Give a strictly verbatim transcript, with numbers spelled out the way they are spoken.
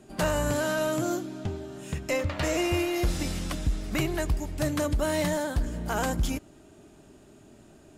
Ah, eh baby, mina kupenda mbaya aki